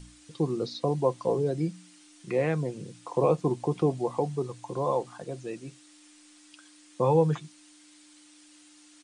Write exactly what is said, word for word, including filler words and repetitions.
الصلبة القوية دي جاية من قراءته الكتب وحب للقراءة وحاجات زي دي، فهو مش